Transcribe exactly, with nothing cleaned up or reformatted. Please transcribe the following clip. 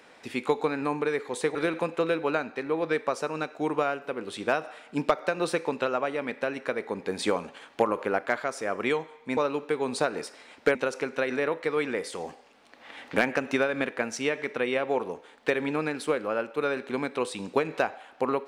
Identificó con el nombre de José, perdió el control del volante luego de pasar una curva a alta velocidad, impactándose contra la valla metálica de contención, por lo que la caja se abrió, mientras Guadalupe González, mientras que el trailero quedó ileso. Gran cantidad de mercancía que traía a bordo terminó en el suelo a la altura del kilómetro cincuenta, por lo que